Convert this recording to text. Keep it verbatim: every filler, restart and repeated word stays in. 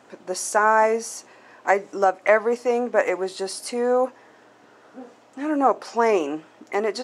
the size. I love everything, but it was just too, I don't know, plain. And it just